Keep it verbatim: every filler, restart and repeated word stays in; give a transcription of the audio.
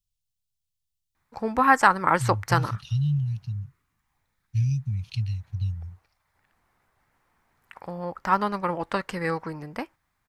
공부하지 않으면 알 수 음, 그래서 없잖아. 단어는 일단 외우고 있긴 해, 그다음에. 어, 단어는 그럼 어떻게 외우고 있는데?